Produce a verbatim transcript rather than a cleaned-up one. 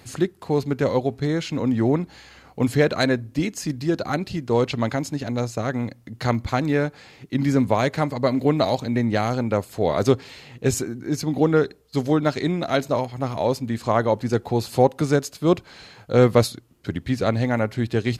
Konfliktkurs mit der Europäischen Union und fährt eine dezidiert antideutsche, man kann es nicht anders sagen, Kampagne in diesem Wahlkampf, aber im Grunde auch in den Jahren davor. Also es ist im Grunde sowohl nach innen als auch nach außen die Frage, ob dieser Kurs fortgesetzt wird, äh, was für die Peace-Anhänger natürlich der richtige